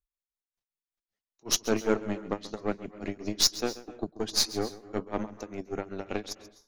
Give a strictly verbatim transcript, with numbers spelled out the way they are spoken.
Posteriorment va esdevenir periodista, ocupació que va mantenir durant la resta de la seva vida.